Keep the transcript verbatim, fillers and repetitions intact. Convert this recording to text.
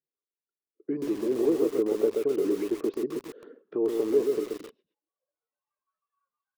Une des nombreuses implémentations de l'objet possible peut ressembler à celle-ci.